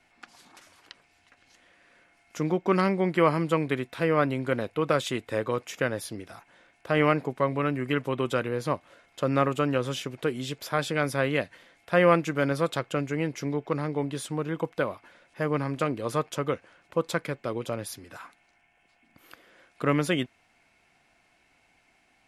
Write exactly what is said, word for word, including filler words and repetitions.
중국군 항공기와 함정들이 타이완 인근에 또다시 대거 출현했습니다. 타이완 국방부는 육 일 보도자료에서 전날 오전 여섯 시부터 이십사 시간 사이에 타이완 주변에서 작전 중인 중국군 항공기 이십칠 대와 해군 함정 여섯 척을 포착했다고 전했습니다. 그러면서 이